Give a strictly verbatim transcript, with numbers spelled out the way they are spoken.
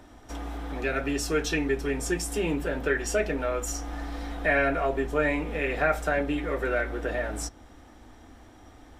I'm gonna be switching between sixteenth and thirty-second notes, and I'll be playing a half-time beat over that with the hands.